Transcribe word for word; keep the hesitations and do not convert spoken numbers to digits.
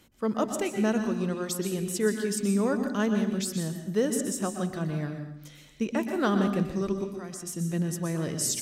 From Upstate Medical University in Syracuse, New York, I'm Amber Smith. This is HealthLink on Air. The economic and political crisis in Venezuela is